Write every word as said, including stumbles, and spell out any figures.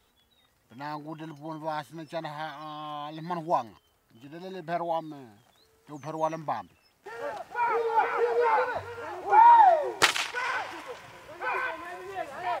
Penang udel pun vas na chan ha leman huang. Jadi le berwam tu berwalam bam.